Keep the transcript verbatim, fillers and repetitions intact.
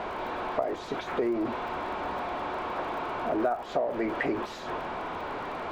by sixteen, and that sort of repeats